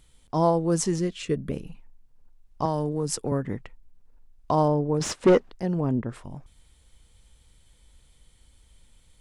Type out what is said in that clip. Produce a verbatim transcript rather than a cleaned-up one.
All was as it should be. All was ordered. All was fit and wonderful.